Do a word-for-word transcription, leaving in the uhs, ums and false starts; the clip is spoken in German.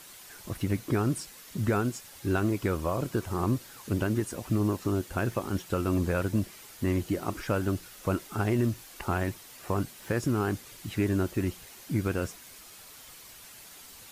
auf die wir ganz, ganz lange gewartet haben. Und dann wird es auch nur noch so eine Teilveranstaltung werden, nämlich die Abschaltung von einem Teil von Fessenheim. Ich rede natürlich über das